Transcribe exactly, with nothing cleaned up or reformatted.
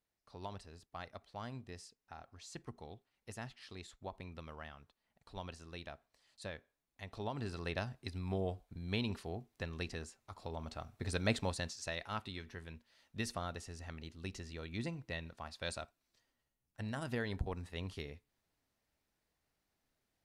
kilometers by applying this uh, reciprocal is actually swapping them around, kilometers a liter. So, and kilometers a liter is more meaningful than liters a kilometer, because it makes more sense to say after you've driven this far, this is how many liters you're using, than vice versa. Another very important thing here,